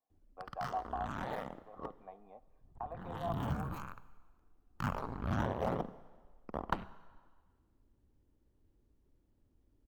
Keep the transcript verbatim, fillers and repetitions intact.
बस ज़्यादा पास करने की ज़रूरत नहीं है। हालांकि आप